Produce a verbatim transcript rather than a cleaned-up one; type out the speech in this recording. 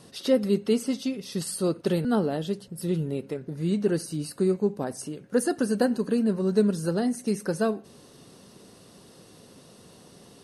Ще дві тисячі шістсот три належить звільнити від російської окупації. Про це президент України Володимир Зеленський сказав